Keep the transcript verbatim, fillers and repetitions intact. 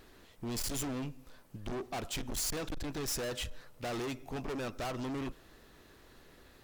e o inciso um do artigo cento e trinta e sete da Lei Complementar número